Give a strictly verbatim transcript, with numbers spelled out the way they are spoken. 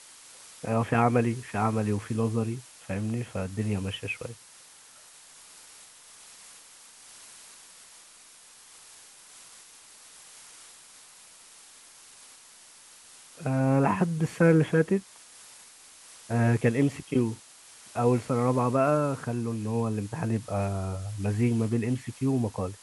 اه في عملي في عملي وفي نظري، فاهمني؟ فالدنيا ماشية شوية. أه لحد السنة اللي فاتت أه كان ام سي كيو. أول سنة رابعة بقى خلوا إن هو الامتحان يبقى مزيج ما بين ام سي كيو ومقالي.